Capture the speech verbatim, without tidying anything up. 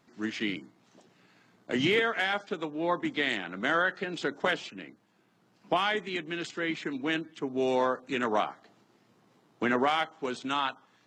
regime. A year after the war began, Americans are questioning why the administration went to war in Iraq, when Iraq was not